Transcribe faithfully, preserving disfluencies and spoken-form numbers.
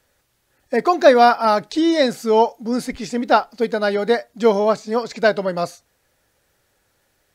今回はキーエンスを分析してみたといった内容で情報発信をしていきたいと思います。